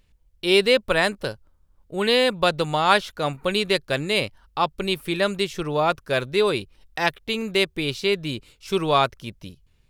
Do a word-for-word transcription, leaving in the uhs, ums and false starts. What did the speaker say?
एह्‌दे परैंत्त, उ'नें बदमाश कंपनी दे कन्नै अपनी फिल्म दी शुरुआत करदे होई ऐक्टिंग दे पेशे दी शुरुआत कीती।